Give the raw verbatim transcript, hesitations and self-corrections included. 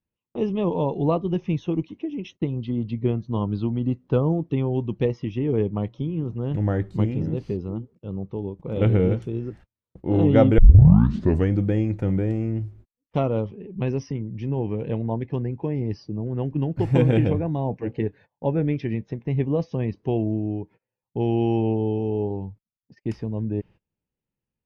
Mas, meu, ó, o lado defensor, o que que a gente tem de, de grandes nomes? O Militão, tem o do P S G, é Marquinhos, né? O Marquinhos em Marquinhos. defesa, né? Eu não tô louco. É, ele em Aham. defesa. O Aí, Gabriel Tô indo bem também. cara, mas assim, de novo, é um nome que eu nem conheço. Não, não, não tô falando que ele joga mal, porque, obviamente, a gente sempre tem revelações. Pô, o. O. Esqueci o nome dele.